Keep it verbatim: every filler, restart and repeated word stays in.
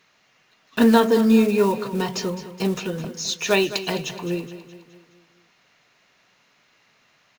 Another New York metal-influenced straight edge group.